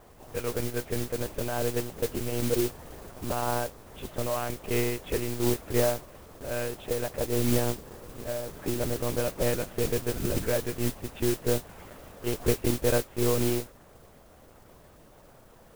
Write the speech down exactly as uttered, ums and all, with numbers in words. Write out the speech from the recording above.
per l'Organizzazione Internazionale degli Stati Membri, ma ci sono anche, c'è l'industria, eh, c'è l'accademia, eh, qui la Maison de la Paix, la sede del Graduate Institute, e queste interazioni